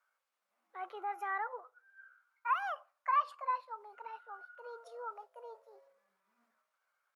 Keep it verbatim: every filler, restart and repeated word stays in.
मैं किधर जा रहा हूँ? क्रैश क्रैश हो गई क्रैश हो गई क्रेजी हो गई क्रेजी